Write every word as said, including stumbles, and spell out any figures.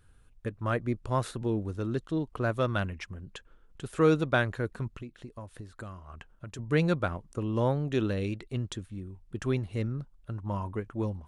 It might be possible, with a little clever management, to throw the banker completely off his guard, and to bring about the long-delayed interview between him and Margaret Wilmot.